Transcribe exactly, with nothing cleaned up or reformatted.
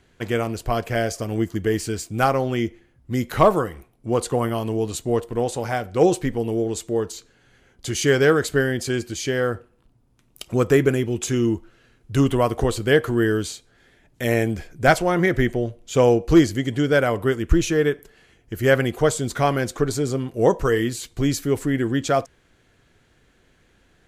I get on this podcast on a weekly basis, not only me covering what's going on in the world of sports, but also have those people in the world of sports to share their experiences, to share what they've been able to do throughout the course of their careers. And that's why I'm here, people. So please, if you could do that, I would greatly appreciate it. If you have any questions, comments, criticism, or praise, please feel free to reach out.